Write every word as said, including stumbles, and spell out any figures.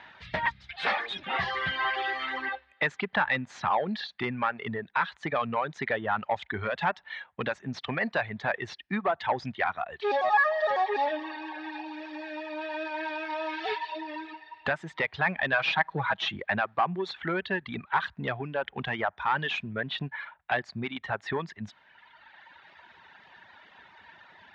Es gibt da einen Sound, den man in den achtziger und neunziger Jahren oft gehört hat, und das Instrument dahinter ist über tausend Jahre alt. Das ist der Klang einer Shakuhachi, einer Bambusflöte, die im achten Jahrhundert unter japanischen Mönchen als Meditationsinstrument